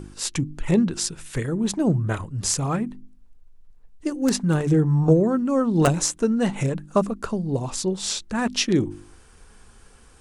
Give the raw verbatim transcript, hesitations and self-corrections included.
stupendous affair was no mountainside. It was neither more nor less than the head of a colossal statue.